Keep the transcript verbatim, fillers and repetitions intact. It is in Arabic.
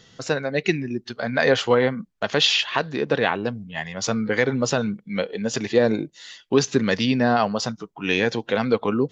مثلا الاماكن اللي بتبقى نائيه شويه ما فيهاش حد يقدر يعلمهم، يعني مثلا غير مثلا الم- الناس اللي فيها ال- وسط المدينه، او مثلا في الكليات والكلام ده كله.